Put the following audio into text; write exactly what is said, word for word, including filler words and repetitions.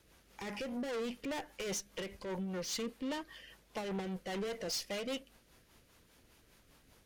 Aquest vehicle és recognoscible pel mantellet esfèric